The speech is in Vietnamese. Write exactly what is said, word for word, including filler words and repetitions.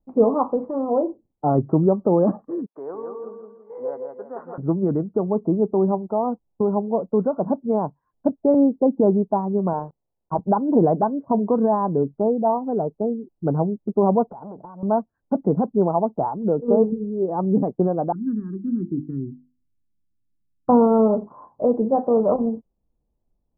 Kiểu học hay sao ấy? Ờ cũng giống tôi á. Kiểu về tính ra mình cũng nhiều điểm chung á, kiểu như tôi không có tôi không có tôi rất là thích nha, thích cái cái chơi guitar, nhưng mà học đánh thì lại đánh không có ra được cái đó, với lại cái mình không tôi không có cảm được âm á. Thích thì thích nhưng mà không có cảm được cái Ừ. âm nhạc, cho nên là đánh nó ra nó cứ hơi kỳ kỳ. Ờ, ê, tính ra tôi với ông